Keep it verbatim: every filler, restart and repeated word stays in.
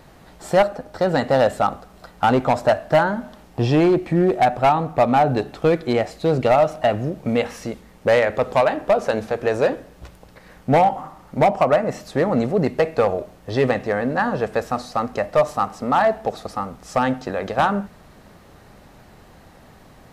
Certes, très intéressante. En les constatant, j'ai pu apprendre pas mal de trucs et astuces grâce à vous. Merci. Bien, pas de problème, Paul, ça nous fait plaisir. Mon, mon problème est situé au niveau des pectoraux. J'ai vingt et un ans, je fais cent soixante-quatorze centimètres pour soixante-cinq kilogrammes.